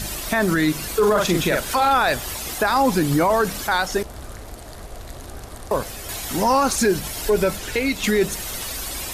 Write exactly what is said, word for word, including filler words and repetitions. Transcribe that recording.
Henry, the rushing champ, five thousand yards passing. Losses for the Patriots.